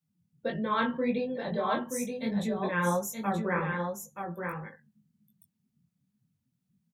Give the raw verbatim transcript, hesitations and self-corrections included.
But non-breeding adults non-breeding and juveniles, and are, juveniles browner. are browner.